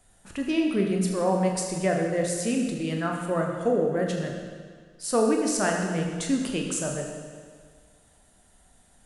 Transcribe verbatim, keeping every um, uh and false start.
After the ingredients were all mixed together, there seemed to be enough for a whole regiment, so we decided to make two cakes of it.